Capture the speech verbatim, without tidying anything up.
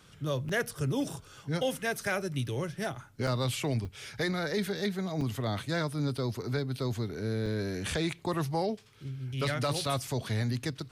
loopt net genoeg, ja. of net gaat het niet door. Ja, ja dat is zonde. Hey, nou even, even een andere vraag. Jij had het net over, we hebben het over uh, G-korfbal. Ja, dat, dat staat voor gehandicapten